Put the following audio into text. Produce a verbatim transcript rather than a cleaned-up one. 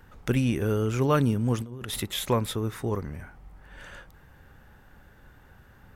При э, желании можно вырастить в сланцевой форме.